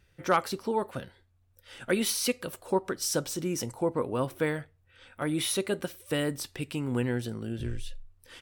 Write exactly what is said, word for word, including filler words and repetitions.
Hydroxychloroquine. Are you sick of corporate subsidies and corporate welfare? Are you sick of the feds picking winners and losers?